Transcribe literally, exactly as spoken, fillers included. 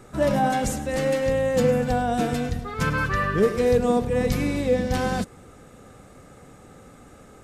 De las penas, de que no creí en las